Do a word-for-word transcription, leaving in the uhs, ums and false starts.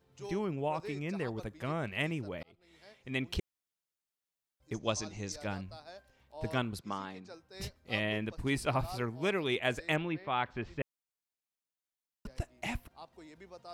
doing walking in there with a gun anyway? And then it wasn't his gun. The gun was mine. And the police officer literally, as Emily Fox is saying, what the F?